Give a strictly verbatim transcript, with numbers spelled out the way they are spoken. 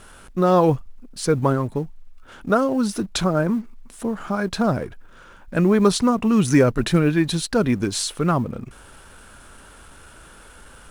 "Now," said my uncle, "now is the time for high tide, and we must not lose the opportunity to study this phenomenon."